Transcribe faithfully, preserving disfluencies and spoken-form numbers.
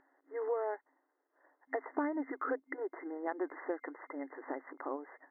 You were as fine as you could be to me under the circumstances, I suppose.